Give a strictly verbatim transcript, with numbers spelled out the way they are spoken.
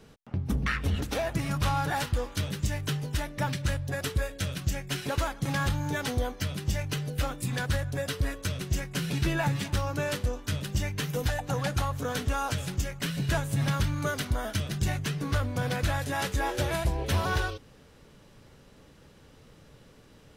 Baby, you correct, oh. Check, check and pepe, pepe. Check your back in a yum yum. Check front in a pepe, pepe. Check it be like a tomato. Check tomato we come from Jaws. Check dust in a mama. Check mama na ja ja ja.